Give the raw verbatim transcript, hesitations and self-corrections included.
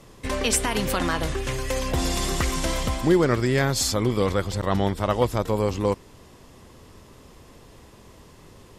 Estar informado. Muy buenos días, saludos de José Ramón Zaragoza a todos los